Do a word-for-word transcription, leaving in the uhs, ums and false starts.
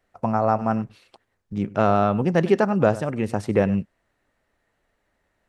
pengalaman uh, mungkin tadi kita kan bahasnya organisasi dan